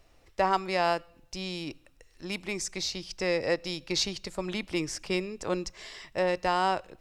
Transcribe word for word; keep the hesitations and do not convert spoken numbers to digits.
Da haben wir die Lieblingsgeschichte, die Geschichte vom Lieblingskind und äh, da